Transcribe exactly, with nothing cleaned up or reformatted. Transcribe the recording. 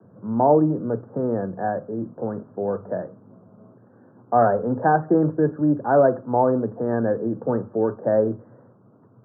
Molly McCann at eight point four K. All right, in cash games this week, I like Molly McCann at eight point four K.